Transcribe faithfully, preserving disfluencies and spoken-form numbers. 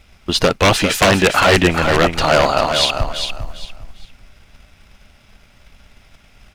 was that Buffy find it hiding in a reptile house.